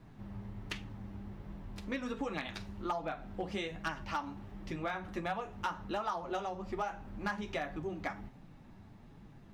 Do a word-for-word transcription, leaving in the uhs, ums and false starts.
ไม่รู้จะพูดไงอ่ะเราแบบโอเคอ่ะทำถึงแม้ถึงแม้ว่าอ่ะแล้วเราแล้วเราก็คิดว่าหน้าที่แกคือผู้กำกับ